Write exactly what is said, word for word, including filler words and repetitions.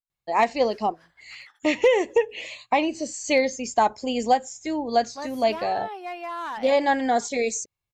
I feel it coming. I need to seriously stop. Please, let's do let's do Let's like a yeah, yeah, yeah. yeah. No, no, no. Seriously.